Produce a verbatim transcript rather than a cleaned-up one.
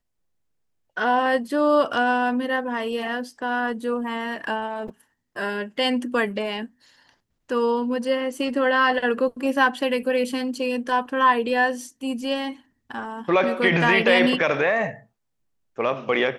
अ, जो अ, मेरा भाई है उसका जो है टेंथ बर्थडे है। तो मुझे ऐसे ही थोड़ा लड़कों के हिसाब से डेकोरेशन चाहिए, तो आप थोड़ा आइडियाज दीजिए। अ, थोड़ा मेरे को इतना किड्जी आइडिया टाइप नहीं। कर दें, थोड़ा बढ़िया